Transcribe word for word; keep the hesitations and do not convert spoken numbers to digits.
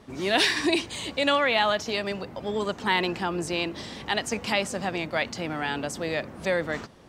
You know, in all reality, I mean, all the planning comes in, and it's a case of having a great team around us. We work very, very